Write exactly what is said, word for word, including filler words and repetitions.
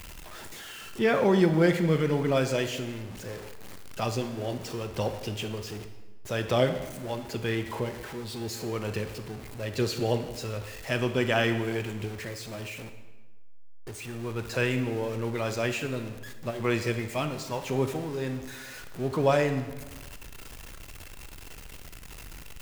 Yeah, or you're working with an organisation that doesn't want to adopt agility. They don't want to be quick, resourceful and adaptable. They just want to have a big A word and do a transformation. If you're with a team or an organisation and nobody's having fun, it's not joyful, then walk away and